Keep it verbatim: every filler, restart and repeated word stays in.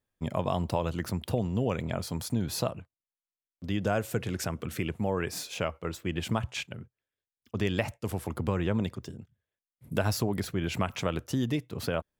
av antalet liksom tonåringar som snusar. Det är ju därför till exempel Philip Morris köper Swedish Match nu. Och det är lätt att få folk att börja med nikotin. Det här såg Swedish Match väldigt tidigt och säger att